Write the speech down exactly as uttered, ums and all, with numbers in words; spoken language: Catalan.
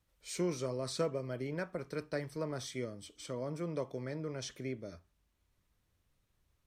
S'usa la ceba marina per tractar inflamacions, segons un document d'un escriba.